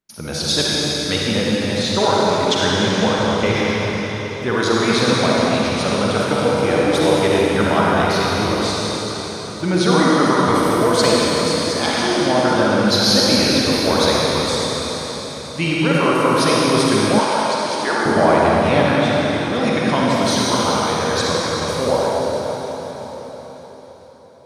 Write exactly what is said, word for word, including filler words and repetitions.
the Mississippi, making it an historically extremely important location. There is a reason why the ancient settlement of Cahokia was located near modern-day Saint Louis. The Missouri River before Saint Louis is actually longer than the Mississippi is before Saint Louis. The river from Saint Louis to New Orleans is very wide and meanders, and it really becomes the superhighway that I spoke of before.